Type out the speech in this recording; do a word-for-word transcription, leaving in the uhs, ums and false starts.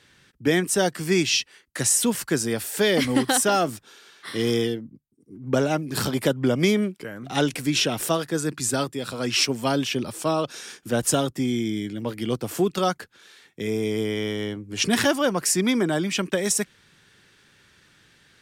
באמצע הכביש, כסוף כזה, יפה, מעוצב, בלם, חריקת בלמים, כן. על כביש האפר כזה, פיזרתי אחריי שובל של אפר, ועצרתי למרגילות הפוטרק, ושני חבר'ה מקסימים, מנהלים שם את העסק,